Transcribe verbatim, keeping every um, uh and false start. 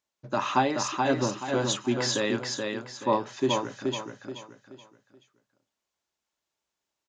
the highest ever first week sale for fish record.